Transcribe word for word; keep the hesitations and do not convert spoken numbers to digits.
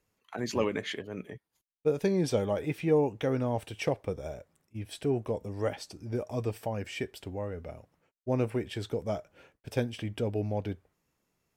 And he's low initiative, isn't he? But the thing is, though, like if you're going after Chopper there, you've still got the rest, the other five ships to worry about. One of which has got that potentially double modded